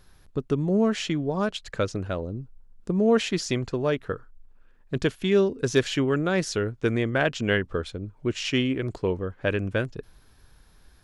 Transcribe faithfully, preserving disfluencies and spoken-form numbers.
But the more she watched Cousin Helen, the more she seemed to like her, and to feel as if she were nicer than the imaginary person which she and Clover had invented.